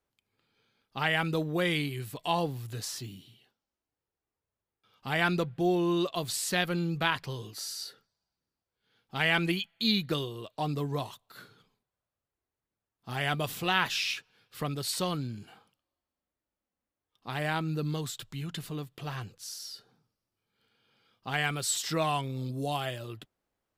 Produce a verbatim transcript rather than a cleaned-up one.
I am the wave of the sea. I am the bull of seven battles. I am the eagle on the rock. I am a flash from the sun. I am the most beautiful of plants. I am a strong, wild